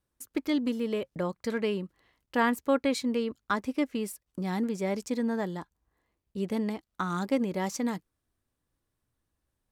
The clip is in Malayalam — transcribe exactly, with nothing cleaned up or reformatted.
ഹോസ്പിറ്റൽ ബില്ലിലെ ഡോക്ടറുടെയും ട്രാൻസ്പോർട്ടേഷൻറെയും അധിക ഫീസ് ഞാൻ വിചാരിച്ചിരുന്നതല്ല; ഇത് എന്നെ ആകെ നിരാശനാ